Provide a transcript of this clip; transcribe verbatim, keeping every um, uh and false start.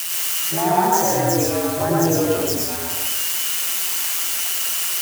nine seven zero one zero eight.